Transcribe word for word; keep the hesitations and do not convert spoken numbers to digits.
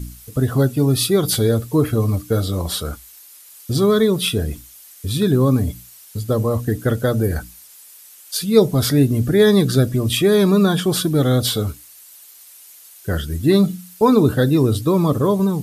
Прихватило сердце, и от кофе он отказался. Заварил чай. Зеленый, с добавкой каркаде. Съел последний пряник, запил чаем и начал собираться. Каждый день он выходил из дома ровно в